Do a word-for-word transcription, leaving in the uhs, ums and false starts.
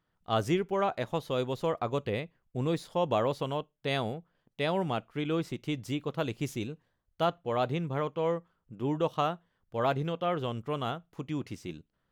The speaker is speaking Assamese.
আজিৰ পৰা এশ ছয় বছৰ আগতে ঊনৈছশ বাৰ চনত তেওঁ তেওঁৰ মাতৃলৈ চিঠিত যি কথা লিখিছিল তাত পৰাধীন ভাৰতৰ দুৰ্দশা, পৰাধীনতাৰ যন্ত্ৰণা ফুটি উঠিছিল।